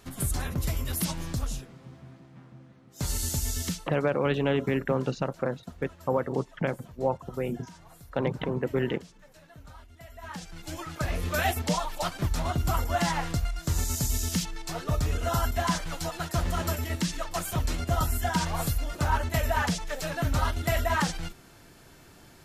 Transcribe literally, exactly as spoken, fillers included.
They were originally built on the surface, with covered wood-framed walkways connecting the building.